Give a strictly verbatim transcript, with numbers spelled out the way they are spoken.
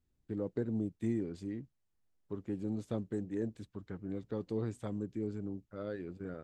que lo ha permitido, ¿sí? Porque ellos no están pendientes, porque al fin y al cabo todos están metidos en un callo, o sea,